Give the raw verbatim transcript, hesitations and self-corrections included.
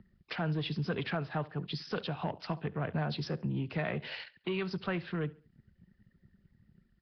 trans issues and certainly trans healthcare, which is such a hot topic right now, as you said, in the U K, being able to play through a